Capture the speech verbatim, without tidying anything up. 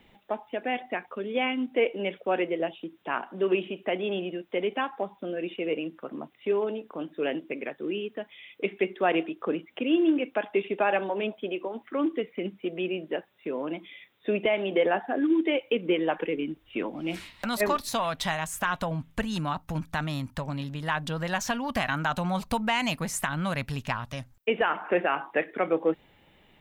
Spazio aperto e accogliente nel cuore della città, dove i cittadini di tutte le età possono ricevere informazioni, consulenze gratuite, effettuare piccoli screening e partecipare a momenti di confronto e sensibilizzazione sui temi della salute e della prevenzione. L'anno scorso c'era stato un primo appuntamento con il Villaggio della Salute, era andato molto bene, quest'anno replicate. Esatto, esatto, è proprio così.